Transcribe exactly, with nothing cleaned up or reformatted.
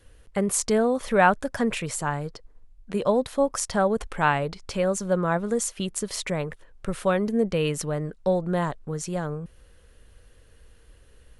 And still, throughout the countryside, the old folks tell with pride tales of the marvelous feats of strength performed in the days when Old Matt was young.